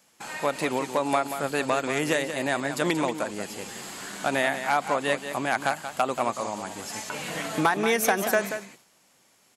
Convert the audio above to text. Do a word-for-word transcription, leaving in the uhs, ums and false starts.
પરથી રોડ પર મારફતે બહાર વહી જાય એને અમે જમીનમાં ઉતારીએ છીએ અને આ પ્રોજેક્ટ અમે આખા તાલુકામાં કરવા માંગીએ છીએ. માનનીય સાંસદ